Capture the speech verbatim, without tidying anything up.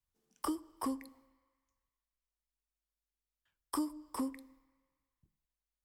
Coucou. Coucou.